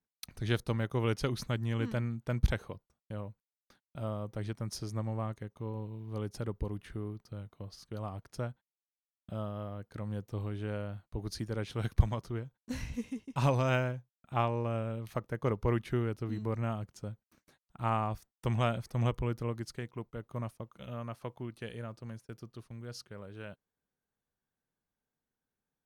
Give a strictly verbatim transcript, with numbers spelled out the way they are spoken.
takže v tom jako velice usnadnili hmm. ten, ten přechod, jo. Uh, takže ten seznamovák jako velice doporučuji, to je jako skvělá akce. Uh, kromě toho, že pokud si ji teda člověk pamatuje, ale, ale fakt jako doporučuji, je to výborná hmm. akce. A v tomhle, v tomhle politologický klub jako na, fak, na fakultě i na tom institutu funguje skvěle, že